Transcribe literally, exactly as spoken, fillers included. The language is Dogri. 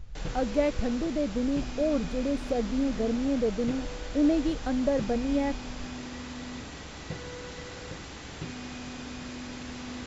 अग्गै ठंडु दे दिनें होर जेह्ड़े सर्दियें गर्मियें दे दिनें उ'नेंगी अंदर बन्नियै